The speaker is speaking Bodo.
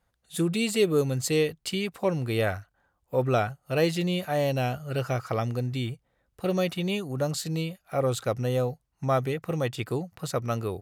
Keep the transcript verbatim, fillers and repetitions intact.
जुदि जेबो मोनसे थि फर्म गैया, अब्ला रायजोनि आयेना रोखा खालामगोन दि फोरमायथिनि उदांस्रीनि आरज गाबनायाव माबे फोरमायथिखौ फोसाबनांगौ।